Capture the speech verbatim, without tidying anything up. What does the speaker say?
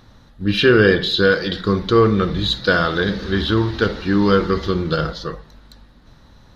Viceversa, il contorno distale risulta più arrotondato.